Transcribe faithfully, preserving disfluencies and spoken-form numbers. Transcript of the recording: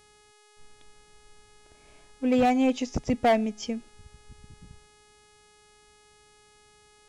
влияние частоты памяти